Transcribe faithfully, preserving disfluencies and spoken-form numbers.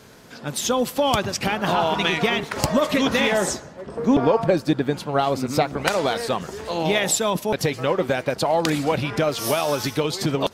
And so far, that's kind of oh, happening man. again. Look at this. Lopez did to Vince Morales in mm-hmm. Sacramento last summer. Oh. Yeah, so for take note of that. That's already what he does well as he goes to the